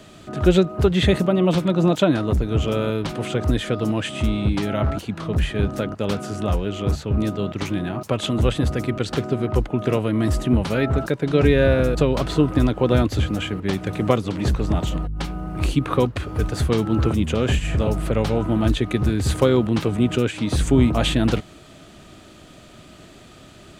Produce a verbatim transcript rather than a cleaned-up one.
Tylko że to dzisiaj chyba nie ma żadnego znaczenia, dlatego że powszechnej świadomości rap i hip-hop się tak dalece zlały, że są nie do odróżnienia. Patrząc właśnie z takiej perspektywy popkulturowej, mainstreamowej, te kategorie są absolutnie nakładające się na siebie i takie bardzo bliskoznaczne. Hip-hop tę swoją buntowniczość zaoferował w momencie, kiedy swoją buntowniczość i swój właśnie under